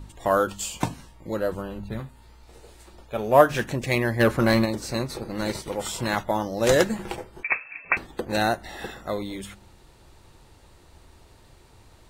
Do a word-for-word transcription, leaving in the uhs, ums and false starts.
parts, whatever into. Got a larger container here for ninety-nine cents with a nice little snap-on lid that I will use